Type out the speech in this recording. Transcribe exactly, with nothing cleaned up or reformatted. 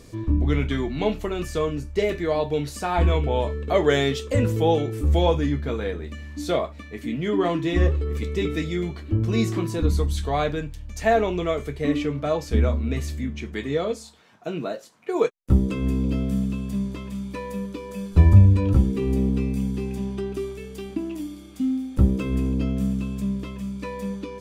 We're going to do Mumford and Sons debut album Sigh No More, arranged in full for the ukulele. So, if you're new around here, if you dig the uke, please consider subscribing, turn on the notification bell so you don't miss future videos, and let's do it!